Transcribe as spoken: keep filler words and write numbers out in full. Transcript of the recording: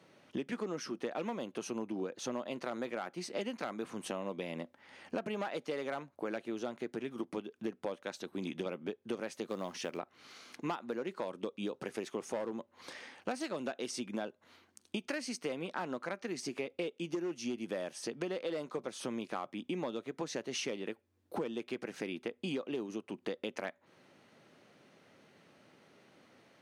Le più conosciute al momento sono due, sono entrambe gratis ed entrambe funzionano bene. La prima è Telegram, quella che uso anche per il gruppo d- del podcast, quindi dovrebbe, dovreste conoscerla, ma ve lo ricordo, io preferisco il forum. La seconda è Signal. I tre sistemi hanno caratteristiche e ideologie diverse, ve le elenco per sommi capi, in modo che possiate scegliere quelle che preferite. Io le uso tutte e tre.